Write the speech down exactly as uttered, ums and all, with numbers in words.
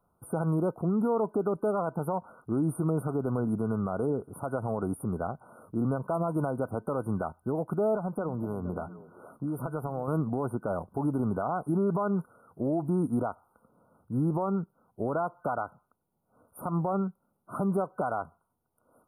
한 일에 공교롭게도 때가 같아서 의심을 서게 됨을 이르는 말을 사자성어로 있습니다. 일명 까마귀 날자 배 떨어진다. 요거 그대로 한자로 옮기면 됩니다. 이 사자성어는 무엇일까요? 보기 드립니다. 일 번 오비일학, 이 번 오락가락, 삼 번 한젓가락,